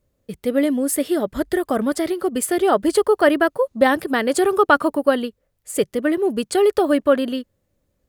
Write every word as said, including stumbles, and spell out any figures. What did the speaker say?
ଯେତେବେଳେ ମୁଁ ସେହି ଅଭଦ୍ର କର୍ମଚାରୀଙ୍କ ବିଷୟରେ ଅଭିଯୋଗ କରିବାକୁ ବ୍ୟାଙ୍କ ମ୍ୟାନେଜରଙ୍କ ପାଖକୁ ଗଲି, ସେତେବେଳେ ମୁଁ ବିଚଳିତ ହୋଇପଡ଼ିଲି।